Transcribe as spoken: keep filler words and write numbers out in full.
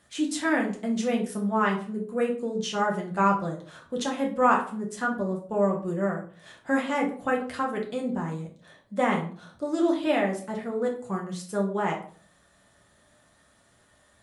She turned and drank some wine from the great gold Jarvan goblet which I had brought from the temple of Borobudur, her head quite covered in by it, then the little hairs at her lip corners still wet.